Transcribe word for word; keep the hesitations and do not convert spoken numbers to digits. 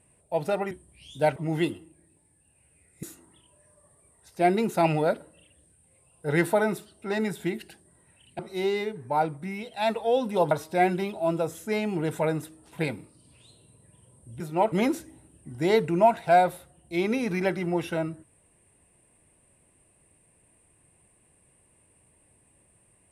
observer that moving is standing somewhere, reference plane is fixed, and A, bulb B and all the objects are standing on the same reference frame. This not means they do not have any relative motion